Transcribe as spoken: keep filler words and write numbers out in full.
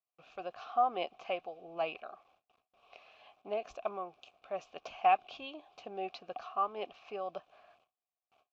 for the comment table later. Next, I'm going to press the Tab key to move to the comment field